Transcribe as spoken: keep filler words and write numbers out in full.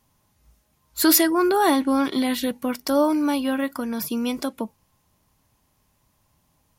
Su segundo álbum les reportó un mayor reconocimiento popular.